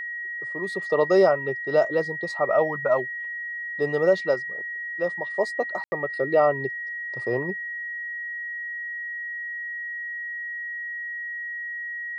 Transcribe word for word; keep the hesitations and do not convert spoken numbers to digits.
فلوس افتراضيه عن النت، لا لازم تسحب اول باول، لان ملهاش لازمه، تلاقيها في محفظتك احسن ما تخليها على النت. انت فاهمني؟